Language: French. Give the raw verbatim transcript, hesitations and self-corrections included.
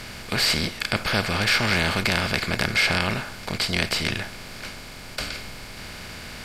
Aussi, après avoir échangé un regard avec madame Charles, continua-t-il.